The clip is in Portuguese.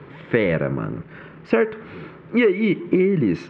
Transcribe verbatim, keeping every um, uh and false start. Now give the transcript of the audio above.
fera, mano. Certo? E aí, eles